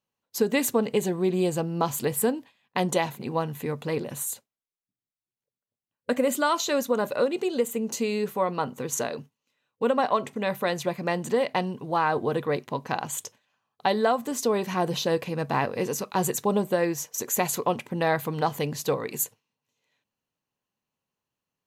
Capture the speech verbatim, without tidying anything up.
So this one is a really is a must listen and definitely one for your playlist. Okay, this last show is one I've only been listening to for a month or so. One of my entrepreneur friends recommended it, and wow, what a great podcast. I love the story of how the show came about, as it's one of those successful entrepreneur from nothing stories.